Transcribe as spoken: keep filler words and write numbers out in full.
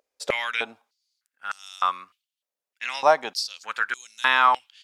started, um, and all that good stuff. What they're doing now